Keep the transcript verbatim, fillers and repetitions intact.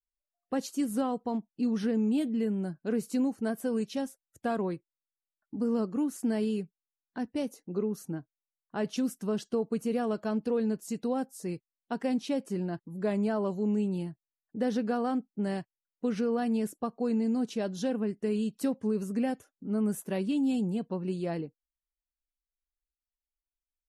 почти залпом и уже медленно, растянув на целый час, второй. Было грустно и... опять грустно. А чувство, что потеряла контроль над ситуацией, окончательно вгоняло в уныние. Даже галантное пожелание спокойной ночи от Джервальда и теплый взгляд на настроение не повлияли.